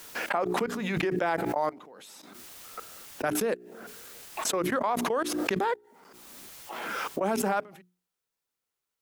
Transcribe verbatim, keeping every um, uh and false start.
how quickly you get back on course. That's it. So if you're off course, get back. What has to happen for you?